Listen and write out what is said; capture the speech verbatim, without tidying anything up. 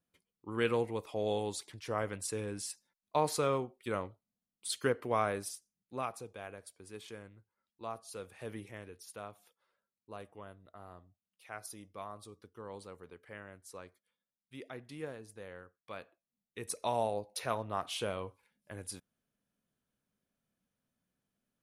riddled with holes, contrivances. Also, you know, script-wise, lots of bad exposition, lots of heavy-handed stuff, like when um, Cassie bonds with the girls over their parents. Like, the idea is there, but it's all tell, not show, and it's